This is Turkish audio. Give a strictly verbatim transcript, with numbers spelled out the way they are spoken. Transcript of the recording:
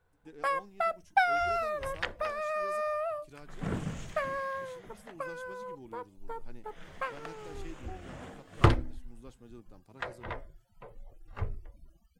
on yedi buçuk öldürdüm ya saat paylaştı yazık kiracıya. Şimdi biz de uzlaşmacı gibi oluyoruz burada. Hani ben hatta şey diyorum ya kardeşim uzlaşmacılıktan para kazanıyor.